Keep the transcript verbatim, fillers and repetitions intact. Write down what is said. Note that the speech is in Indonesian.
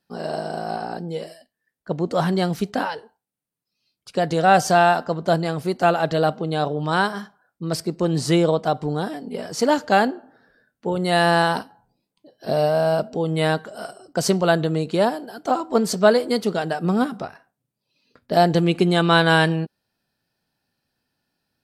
kebutuhan yang vital. Jika dirasa kebutuhan yang vital adalah punya rumah, meskipun zero tabungan, ya silahkan punya uh, punya kesimpulan demikian, ataupun sebaliknya juga tidak mengapa. Dan demi kenyamanan